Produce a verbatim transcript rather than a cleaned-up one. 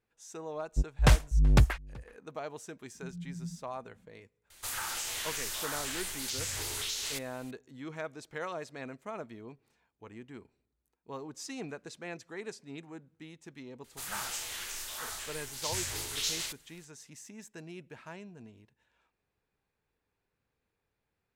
silhouettes of heads. The Bible simply says Jesus saw their faith. Okay, so now you're Jesus, and you have this paralyzed man in front of you. What do you do? Well, it would seem that this man's greatest need would be to be able to walk. But as is always the case with Jesus, he sees the need behind the need.